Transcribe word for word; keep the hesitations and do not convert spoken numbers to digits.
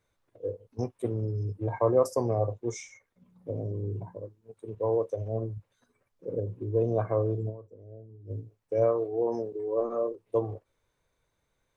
ممكن اللي حواليه أصلا ما يعرفوش، يعني اللي حواليه ممكن يبقى هو تمام، بيبين اللي حواليه إن هو تمام بتاع، وهو من جواه متدمر.